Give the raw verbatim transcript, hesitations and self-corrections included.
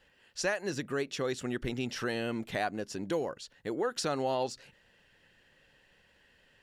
Satin is a great choice when you're painting trim, cabinets, and doors. It works on walls.